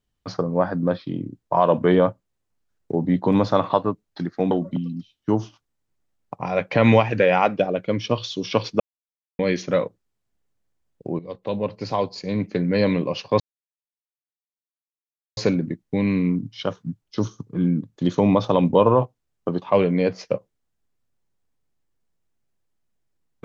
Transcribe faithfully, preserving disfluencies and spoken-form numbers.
مثلا واحد ماشي في عربية وبيكون مثلا حاطط تليفون وبيشوف على كام واحد هيعدي على كام شخص، والشخص ده هو يسرقه. ويعتبر تسعة وتسعين في المية من الأشخاص اللي بيكون شاف تشوف التليفون مثلا بره، فبتحاول إن هي تسرقه.